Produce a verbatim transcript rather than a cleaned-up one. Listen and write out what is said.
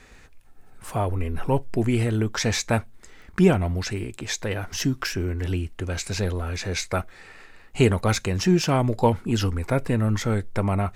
Faunin loppuvihellyksestä, pianomusiikista ja syksyyn liittyvästä sellaisesta. Heino Kasken Syysaamuko Izumi Tatenon soittamana